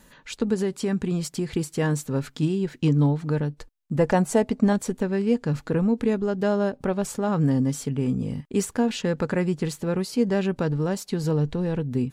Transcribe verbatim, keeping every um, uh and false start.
чтобы затем принести христианство в Киев и Новгород. До конца пятнадцатого века в Крыму преобладало православное население, искавшее покровительство Руси даже под властью Золотой Орды.